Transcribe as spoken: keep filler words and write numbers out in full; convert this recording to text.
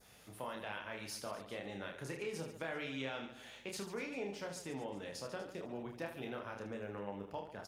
and find out how you started getting in that, because it is a very, um, it's a really interesting one, this. I don't think, well, we've definitely not had a milliner on the podcast